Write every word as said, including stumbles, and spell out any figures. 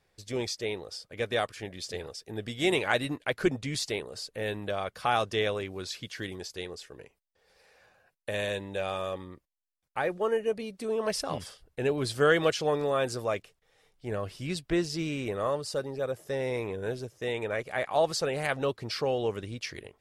is doing stainless. I got the opportunity to do stainless. In the beginning, I didn't, I couldn't do stainless, and uh, Kyle Daly was heat treating the stainless for me, and um, I wanted to be doing it myself. Mm. And it was very much along the lines of like, you know, he's busy, and all of a sudden he's got a thing, and there's a thing, and I, I all of a sudden I have no control over the heat treating.